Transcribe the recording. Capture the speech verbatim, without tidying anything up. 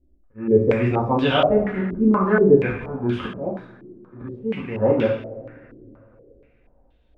Le service d'incendie rappelle qu'il est primordial de faire preuve de souplesse et de suivre les règles